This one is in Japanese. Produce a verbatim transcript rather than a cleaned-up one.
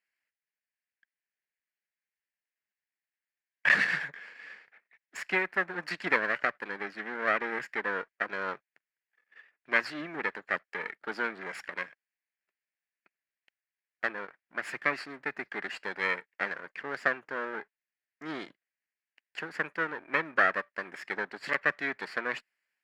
スケートの時期ではなかったので自分はあれですけど、あの、ナジイムレとかってご存知ですかね。あの、まあ、世界史に出てくる人で、あの、共産党に、共産党のメンバーだったんですけど、どちらかというとその人